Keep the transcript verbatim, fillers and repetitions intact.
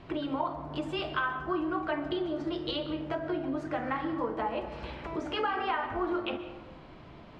Cream हो, इसे आपको यू नो कंटिन्यूसली एक वीक तक तो यूज़ करना ही होता है। उसके बाद ही आपको जो